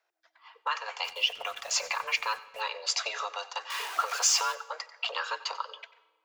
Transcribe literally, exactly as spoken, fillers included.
Weitere technische Produkte sind Gabelstapler, Industrieroboter, Kompressoren und Generatoren.